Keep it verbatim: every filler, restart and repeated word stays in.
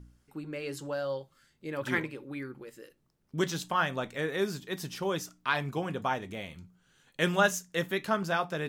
we may as well, you know, kind of get weird with it. Which is fine. Like, it is, it's a choice. I'm going to buy the game. Unless, if it comes out that it